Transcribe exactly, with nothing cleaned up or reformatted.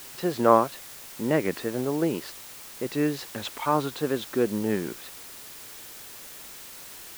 'Tis not negative in the least. It is as positive as good news.